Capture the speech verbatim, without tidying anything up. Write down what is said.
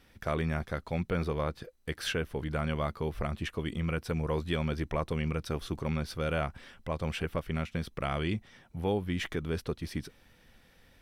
Kaliňáka kompenzovať ex-šéfovi daňovákov Františkovi Imrecemu rozdiel medzi platom Imreceho v súkromnej sfére a platom šéfa finančnej správy vo výške dvesto tisíc.